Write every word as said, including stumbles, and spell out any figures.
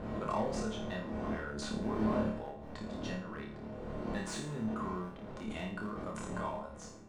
But all such empires were liable to degenerate, and soon incurred the anger of the gods.